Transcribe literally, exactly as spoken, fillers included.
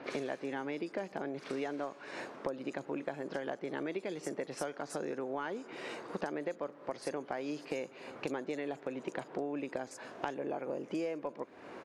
en Latinoamérica, estaban estudiando políticas públicas dentro de Latinoamérica, les interesó el caso de Uruguay, justamente por, por ser un país que, que mantiene las políticas públicas a lo largo del tiempo. Por,